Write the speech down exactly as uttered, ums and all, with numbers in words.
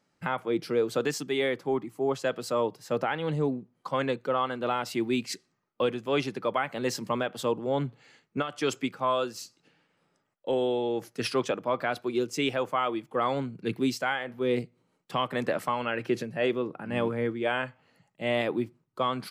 halfway through. So this will be our thirty-first episode. So to anyone who kind of got on in the last few weeks, I'd advise you to go back and listen from episode one, not just because of the structure of the podcast, but you'll see how far we've grown. Like, we started with talking into a phone at a kitchen table, and now here we are. Uh, we've gone